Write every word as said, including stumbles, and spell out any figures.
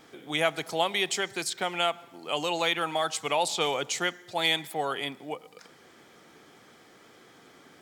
We have the Colombia trip that's coming up a little later in March, but also a trip planned for in